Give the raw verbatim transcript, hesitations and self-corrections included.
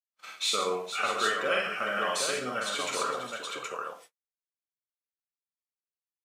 So have a great day, and I'll see you in the next tutorial.